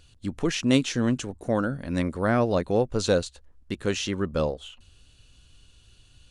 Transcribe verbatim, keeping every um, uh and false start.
You push nature into a corner and then growl like all possessed because she rebels.